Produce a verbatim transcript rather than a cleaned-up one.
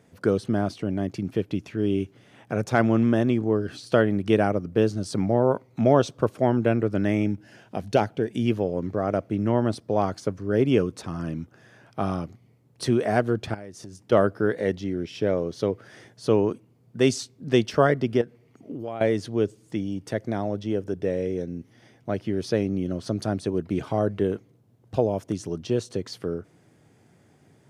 Ghostmaster in nineteen fifty-three, at a time when many were starting to get out of the business, and Mor- Morse performed under the name of Doctor Evil and brought up enormous blocks of radio time uh, to advertise his darker, edgier show. So, so they they tried to get wise with the technology of the day, and like you were saying, you know, sometimes it would be hard to pull off these logistics for